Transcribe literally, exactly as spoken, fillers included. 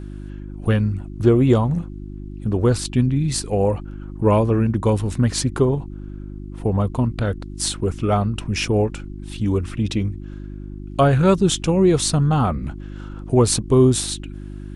When very young, in the West Indies, or rather in the Gulf of Mexico, for my contacts with land were short, few and fleeting, I heard the story of some man who was supposed